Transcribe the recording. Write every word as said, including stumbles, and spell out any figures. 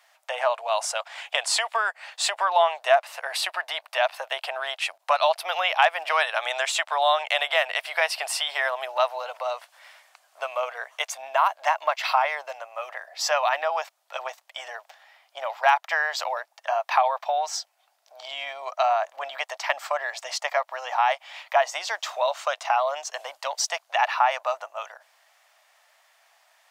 they held well. So again, super, super long depth or super deep depth that they can reach, but ultimately I've enjoyed it. I mean, they're super long. And again, if you guys can see here, let me level it above the motor. It's not that much higher than the motor. So I know with, with either, you know, Raptors or uh, power poles, you, uh, when you get the ten footers, they stick up really high. Guys, these are twelve foot talons and they don't stick that high above the motor.